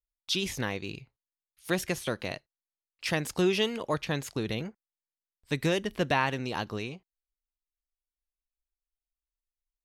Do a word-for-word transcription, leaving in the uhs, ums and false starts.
G-Snivy, Vriska Circuit, Transclusion or Transcluding, The Good, the Bad, and the Ugly,